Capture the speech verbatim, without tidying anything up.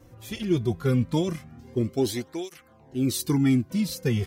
filho do cantor, compositor, instrumentista e